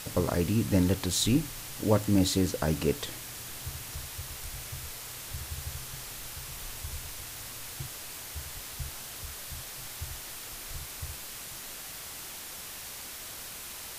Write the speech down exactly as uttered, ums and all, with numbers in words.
Apple I D. Then let us see what message I get.